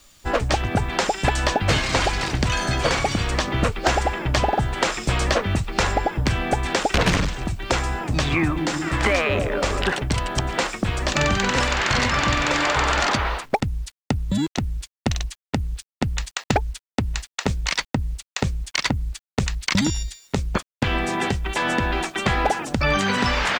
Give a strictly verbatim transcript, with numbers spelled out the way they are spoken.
You failed.